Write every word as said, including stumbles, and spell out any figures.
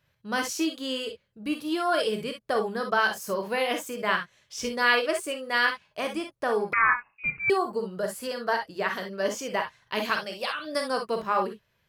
ꯃꯁꯤꯒꯤ video edit ꯇꯧꯅꯕ software ꯑꯁꯤꯅ ꯁꯤꯟꯅꯥꯏꯕꯁꯤꯡꯅ ꯑꯦꯗꯤꯠ ꯇꯧꯕ ꯚꯤꯗꯤꯑꯣꯒꯨꯝꯅ ꯁꯦꯝꯕ ꯌꯥꯍꯟꯕ ꯑꯁꯤꯗ ꯑꯩꯍꯥꯛꯅ ꯌꯥꯝꯅ ꯉꯛꯄ ꯐꯥꯎꯏ ꯫